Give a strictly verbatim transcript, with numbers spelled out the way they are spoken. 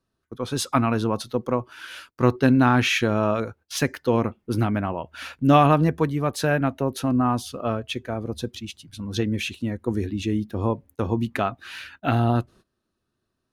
to si zanalyzovat, co to pro, pro ten náš sektor znamenalo. No a hlavně podívat se na to, co nás čeká v roce příštím. Samozřejmě všichni jako vyhlížejí toho, toho víka.